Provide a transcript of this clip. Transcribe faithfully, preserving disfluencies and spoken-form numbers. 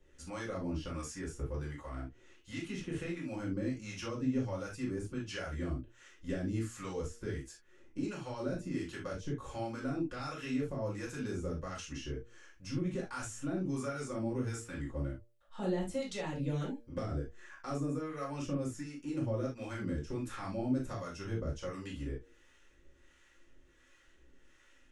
اسمای روانشناسی استفاده میکنن. یکیش که خیلی مهمه ایجاد یه حالتی به اسم جریان، یعنی فلو استیت. این حالتیه که بچه کاملا غرق یه فعالیت لذت بخش میشه، جوری که اصلا گذر زمان رو حس نمیکنه. حالت جریان؟ بله، از نظر روانشناسی این حالت مهمه چون تمام توجه بچه رو میگیره.